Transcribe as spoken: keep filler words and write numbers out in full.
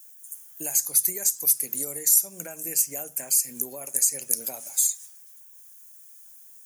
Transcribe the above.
Las costillas posteriores son grandes y altas en lugar de ser delgadas.